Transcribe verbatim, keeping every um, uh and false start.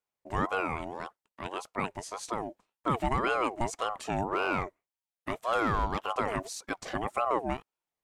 Gather, I just broke the system. Over the road in this game too, wow. I feel like I don't have a ton of fun with me.